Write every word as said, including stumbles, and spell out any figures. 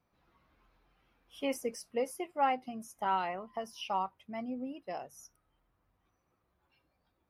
His explicit writing style has shocked many readers.